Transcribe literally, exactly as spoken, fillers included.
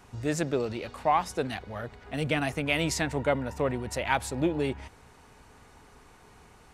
visibility across the network. And again, I think any central government authority would say absolutely.